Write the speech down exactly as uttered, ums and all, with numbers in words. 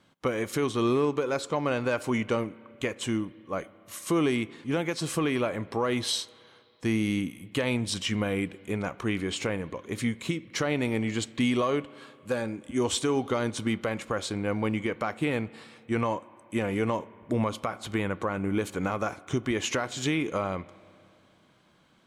but it feels a little bit less common, and therefore you don't get to like fully, you don't get to fully like embrace the gains that you made in that previous training block. If you keep training and you just deload, then you're still going to be bench pressing. And when you get back in, you're not, you know, you're not almost back to being a brand new lifter. Now that could be a strategy. Um,